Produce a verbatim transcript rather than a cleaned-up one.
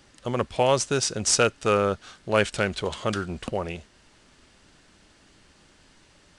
I'm going to pause this and set the lifetime to one hundred twenty.